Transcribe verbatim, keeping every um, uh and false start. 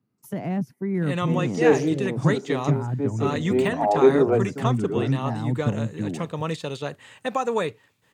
to ask for your and opinion. I'm like, yeah, you did a great job. Uh, you can retire pretty comfortably now that you got a, a chunk of money set aside. And by the way,